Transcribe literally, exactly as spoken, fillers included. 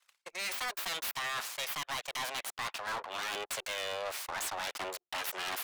They said some stuff. They said, like, it doesn't expect Rogue One to do Force Awakens business.